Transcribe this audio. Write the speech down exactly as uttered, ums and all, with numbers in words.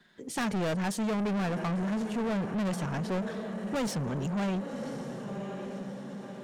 萨提尔他是用另外一个方式，他是去问那个小孩说，为什么你会